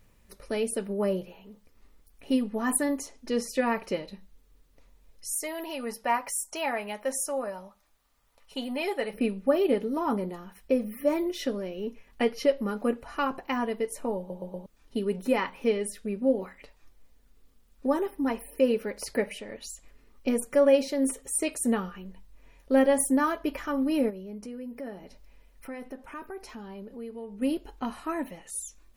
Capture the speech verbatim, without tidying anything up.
place of waiting. He wasn't distracted. Soon he was back staring at the soil. He knew that if he waited long enough, eventually a chipmunk would pop out of its hole. He would get his reward. One of my favorite scriptures is Galatians six nine. Let us not become weary in doing good, for at the proper time we will reap a harvest